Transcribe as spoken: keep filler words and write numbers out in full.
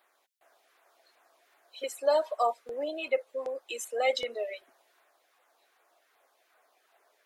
His love of Winnie the Pooh is legendary.